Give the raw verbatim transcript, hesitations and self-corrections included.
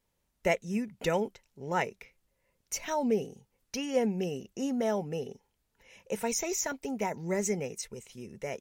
that you don't like, tell me, D M me, email me. If I say something that resonates with you, that